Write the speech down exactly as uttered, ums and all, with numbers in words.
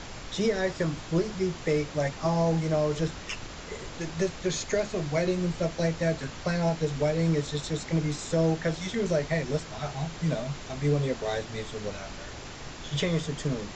She acts completely fake, like, oh, you know, just the, the, the stress of wedding and stuff like that, just plan out this wedding, is just, just going to be so, because she was like, hey, listen, I, I'll, you know, I'll be one of your bridesmaids or whatever. She changed her tune.